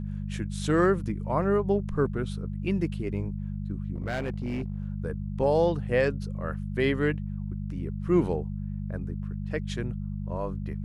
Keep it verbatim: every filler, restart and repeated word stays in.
should serve the honorable purpose of indicating to humanity that bald heads are favored with the approval and the protection of divinity.